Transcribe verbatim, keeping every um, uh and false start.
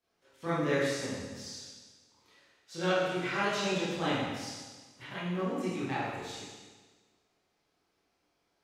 from their sins. So now if you had a change of plans, and I know that you have this year,